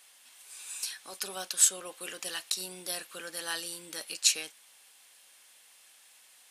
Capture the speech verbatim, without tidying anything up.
ho trovato solo quello della Kinder, quello della Lindt, eccetera.